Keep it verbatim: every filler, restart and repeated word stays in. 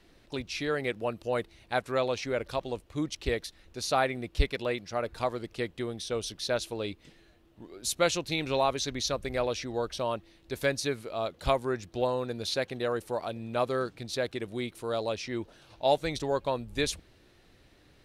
cheering at one point after L S U had a couple of pooch kicks, deciding to kick it late and try to cover the kick, doing so successfully. Special teams will obviously be something L S U works on. Defensive uh, coverage blown in the secondary for another consecutive week for L S U. All things to work on this